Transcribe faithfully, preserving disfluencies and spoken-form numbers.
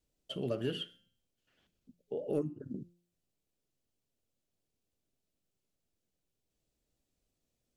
olabilir. O, o-